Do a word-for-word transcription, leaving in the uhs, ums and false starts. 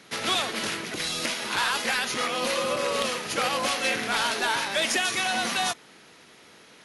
I've got trouble, trouble in my life.